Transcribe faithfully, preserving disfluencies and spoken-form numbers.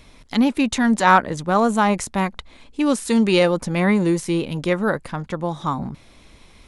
And if he turns out as well as I expect, he will soon be able to marry Lucy and give her a comfortable home.